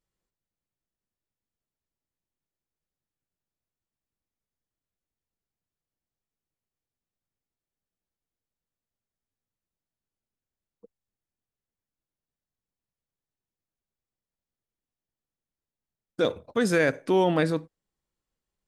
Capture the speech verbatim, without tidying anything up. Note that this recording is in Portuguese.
Então, pois é, tô, mas eu